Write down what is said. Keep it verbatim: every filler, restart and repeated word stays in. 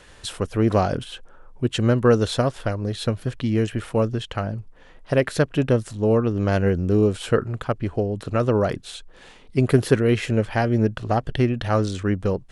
for three lives, which a member of the South family, some fifty years before this time, had accepted of the lord of the manor in lieu of certain copyholds and other rights, in consideration of having the dilapidated houses rebuilt